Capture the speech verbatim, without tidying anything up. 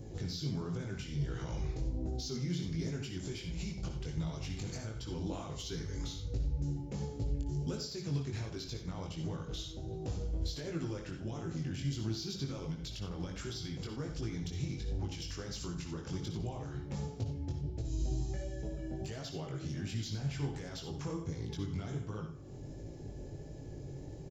consumer of energy in your home. So using the energy-efficient heat pump technology can add up to a lot of savings. Let's take a look at how this technology works. Standard electric water heaters use a resistive element to turn electricity directly into heat, which is transferred directly to the water. Gas water heaters use natural gas or propane to ignite a burner.